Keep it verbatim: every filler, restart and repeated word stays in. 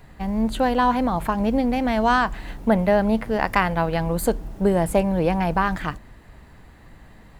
งั้นช่วยเล่าให้หมอฟังนิดนึงได้ไหมว่าเหมือนเดิมนี่คืออาการเรายังรู้สึกเบื่อเซ็งหรือยังไงบ้างค่ะ